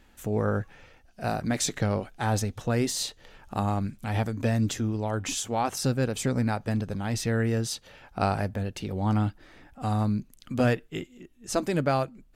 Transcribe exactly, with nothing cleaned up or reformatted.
for uh, Mexico as a place. Um, I haven't been to large swaths of it. I've certainly not been to the nice areas. Uh, I've been to Tijuana. Um, but it, something about